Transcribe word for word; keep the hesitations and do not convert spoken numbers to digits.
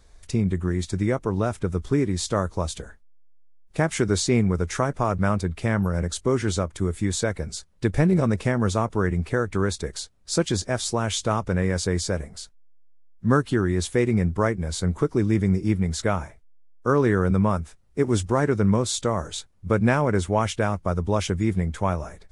fifteen degrees to the upper left of the Pleiades star cluster. Capture the scene with a tripod-mounted camera at exposures up to a few seconds, depending on the camera's operating characteristics, such as f/stop and A S A settings. Mercury is fading in brightness and quickly leaving the evening sky. Earlier in the month, it was brighter than most stars, but now it is washed out by the blush of evening twilight.